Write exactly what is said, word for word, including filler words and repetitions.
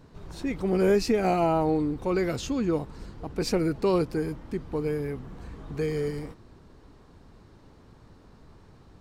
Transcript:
Sí, como le decía un colega suyo, a pesar de todo este tipo de, de